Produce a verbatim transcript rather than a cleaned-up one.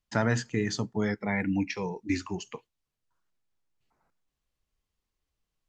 sabes que eso puede traer mucho disgusto.